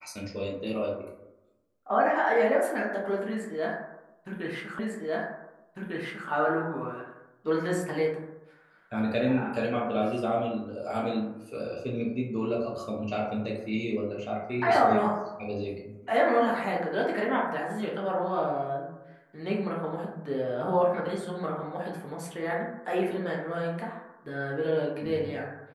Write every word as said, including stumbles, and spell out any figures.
احسن شويه. انت ايه رايك في كده؟ أو أنا يعني مثلا تاكلت رزق ده، تركي الشيخ رزق ده، تركي الشيخ عملوا دول ناس تلاتة. يعني كريم كريم عبد العزيز عامل عامل ف- فيلم جديد بيقول لك اضخم مش عارف انتاج فيه ايه ولا مش عارف ايه أيوة اسمه ايه، ما حاجه زي كده. أيوة ما أقول لك حاجة دلوقتي، كريم عبد العزيز يعتبر هو النجم رقم واحد، هو وأحمد عز هم رقم واحد في مصر، يعني أي فيلم هيعملوه هينجح ده بلا جدال يعني.